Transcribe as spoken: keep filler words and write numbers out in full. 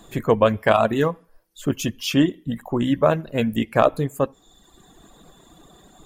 specifico bancario, sul C C il cui I B A N è indicato in fattura.